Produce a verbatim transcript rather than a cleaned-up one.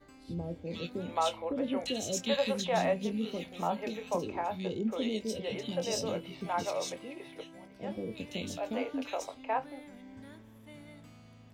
meget korporation. Meget korporation. Det, der så sker, er, at de meget hemmeligt får en kæreste på internettet, og de snakker om, at de skal slå moren ihjel. Og en dag så kommer kæresten